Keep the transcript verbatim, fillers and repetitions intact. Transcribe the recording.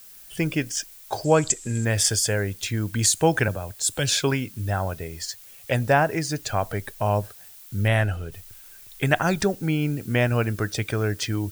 think it's quite necessary to be spoken about, especially nowadays. And that is the topic of manhood. And I don't mean manhood in particular to